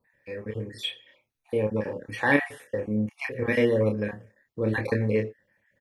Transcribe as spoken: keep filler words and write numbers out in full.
آه، مش يعني مش عارف يعني دي كانت هواية ولا ولا كان إيه.